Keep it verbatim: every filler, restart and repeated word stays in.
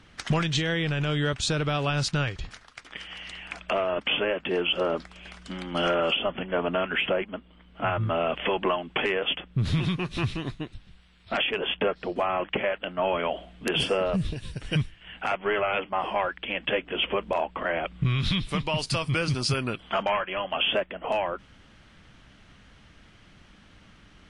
Morning, Jerry, and I know you're upset about last night. Uh, upset is uh, uh, something of an understatement. I'm uh, full-blown pissed. I should have stuck to Wildcat and oil. This, uh, I've realized my heart can't take this football crap. Football's tough business, isn't it? I'm already on my second heart.